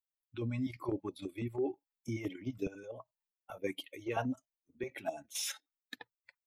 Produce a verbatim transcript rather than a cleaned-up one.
Domenico Pozzovivo y est le leader avec Jan Becklenz.